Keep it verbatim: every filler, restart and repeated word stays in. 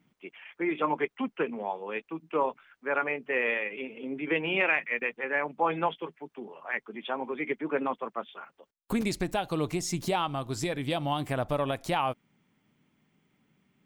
Quindi diciamo che tutto è nuovo, è tutto veramente in, in divenire ed è, ed è un po' il nostro futuro, ecco, diciamo così, che più che il nostro passato. Quindi spettacolo che si chiama, così arriviamo anche alla parola chiave,